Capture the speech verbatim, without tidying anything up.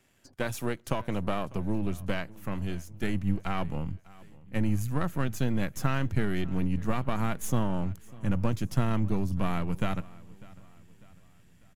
That's Rick talking about The Ruler's Back from his debut album. And he's referencing that time period when you drop a hot song and a bunch of time goes by without a